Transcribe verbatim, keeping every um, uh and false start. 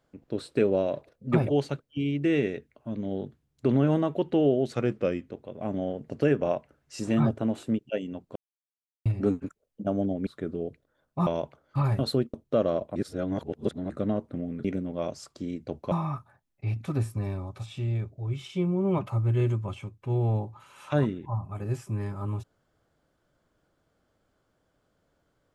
としては、旅はい。行先で、あの、どのようなことをされたいとか、あの、例えば自然はい。を楽しみたいのか、えー文化的なものを見つけど、あ、あ、はい。そういったら、実際はなんかどうしようもないかなと思うんで、見るのが好きとか。あ、えっとですね、私、美味しいものが食べれる場所と、あとはい。はあれですね、あの、